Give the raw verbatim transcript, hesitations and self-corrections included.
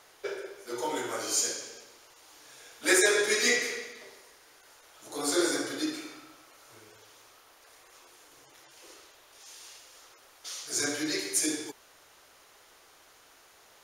C'est comme les magiciens. Les impudiques. Vous connaissez les impudiques? Les impudiques, c'est